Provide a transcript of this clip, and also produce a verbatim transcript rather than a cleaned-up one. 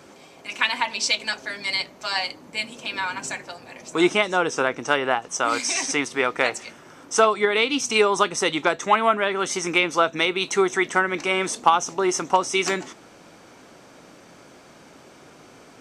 And it kind of had me shaken up for a minute, but then he came out and I started feeling better. So well, you can't notice it, I can tell you that, so it seems to be okay. That's good. So you're at eighty steals. Like I said, you've got twenty-one regular season games left, maybe two or three tournament games, possibly some postseason.